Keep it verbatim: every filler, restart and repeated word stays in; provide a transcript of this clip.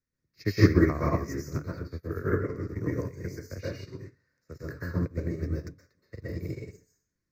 Chicory coffee is sometimes preferred over real tea, especially for the accompaniment of many